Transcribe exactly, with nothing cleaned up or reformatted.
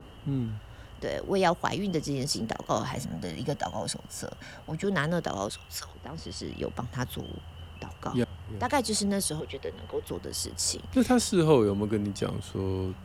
嗯，对，为要怀孕的这件事情祷告还是什么的一个祷告手册，我就拿那个祷告手册，我当时是有帮他做祷告， yeah, yeah. 大概就是那时候觉得能够做的事情。那他事后有没有跟你讲说